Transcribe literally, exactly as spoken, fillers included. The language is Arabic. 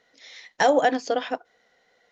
أو أنا الصراحة